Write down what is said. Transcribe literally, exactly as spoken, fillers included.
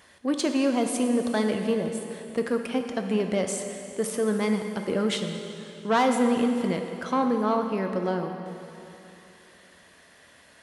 Which of you has seen the planet Venus, the coquette of the abyss, the Silumene of the ocean, rise in the infinite, calming all here below?